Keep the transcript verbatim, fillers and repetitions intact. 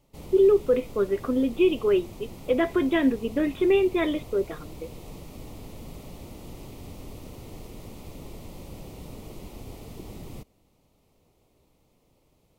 Il lupo rispose con leggeri guaiti ed appoggiandosi dolcemente alle sue gambe.